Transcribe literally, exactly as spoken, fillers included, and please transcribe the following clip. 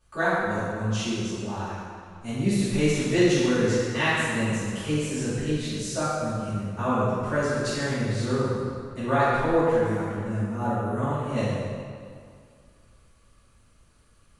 Grandma, when she was alive, and used to paste obituaries and accidents and cases of patient suffering in and out of the Presbyterian Observer and write poetry after them out of her own head.